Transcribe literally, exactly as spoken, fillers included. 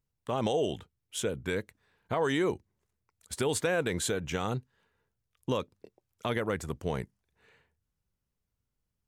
"I'm old," said Dick. "How are you?" "Still standing," said John. "Look, I'll get right to the point.